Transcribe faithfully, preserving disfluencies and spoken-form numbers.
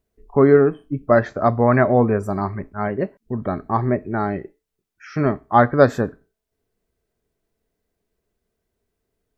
koyuyoruz. İlk başta abone ol yazan Ahmet Nail'i. Buradan Ahmet Nail şunu arkadaşlar